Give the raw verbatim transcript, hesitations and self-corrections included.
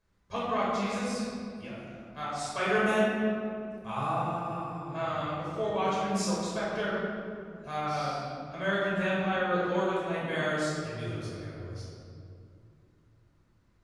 Punk rock Jesus. Yeah. Uh, Spider-Man. Ah. Uh, Before Watchmen, Silk Spectre. Uh, American Vampire, Lord of Nightmares. I knew there was a